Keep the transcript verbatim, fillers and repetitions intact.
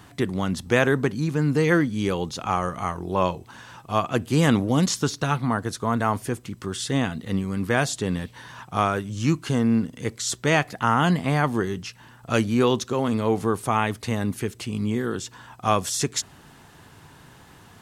one's better, but even their yields are, are low. Uh, again, once the stock market's gone down fifty percent and you invest in it, uh, you can expect on average uh, yields going over five, ten, fifteen years of six